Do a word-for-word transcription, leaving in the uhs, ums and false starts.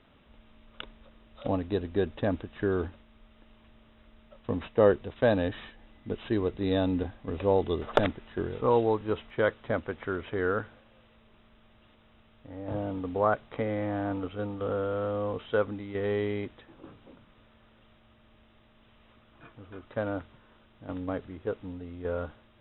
I want to get a good temperature from start to finish, but see what the end result of the temperature is. So we'll just check temperatures here. And the black can is in the seventy-eight. As we kind of, I might be hitting the uh,